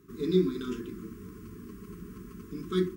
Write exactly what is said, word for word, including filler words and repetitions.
any minority group. In fact,